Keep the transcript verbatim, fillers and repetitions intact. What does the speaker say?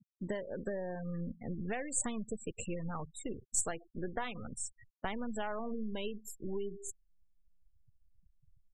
the the um, very scientific here now too. It's like the diamonds. Diamonds are only made with